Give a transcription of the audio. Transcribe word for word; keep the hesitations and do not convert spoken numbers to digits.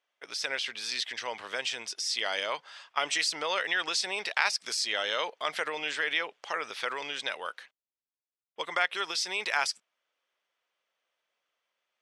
The Centers for Disease Control and Prevention's C I O. I'm Jason Miller, and you're listening to Ask the C I O on Federal News Radio, part of the Federal News Network. Welcome back. You're listening to Ask